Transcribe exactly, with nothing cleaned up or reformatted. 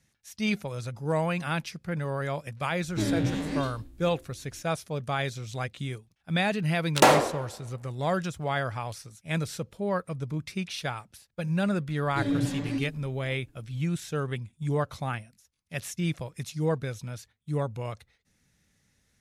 Stifel is a growing entrepreneurial, advisor-centric firm built for successful advisors like you. Imagine having the resources of the largest wirehouses and the support of the boutique shops, but none of the bureaucracy to get in the way of you serving your clients. At Stifel, it's your business, your book.